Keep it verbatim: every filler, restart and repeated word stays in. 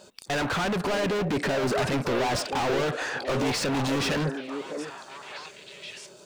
And I'm kind of glad I did, because I think the last hour of the extended edition